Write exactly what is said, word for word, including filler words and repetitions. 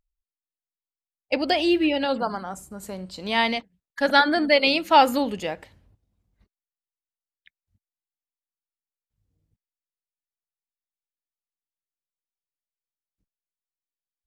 E bu da iyi bir yönü o zaman aslında senin için. Yani kazandığın deneyim fazla olacak.